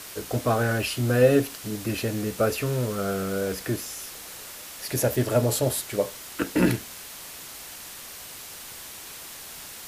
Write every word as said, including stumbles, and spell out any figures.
comparé à un Chimaev qui déchaîne les passions, euh, est-ce que, est-ce que ça fait vraiment sens, tu vois?